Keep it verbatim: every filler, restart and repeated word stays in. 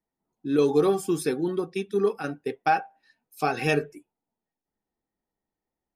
Logró su segundo título ante Pat Flaherty.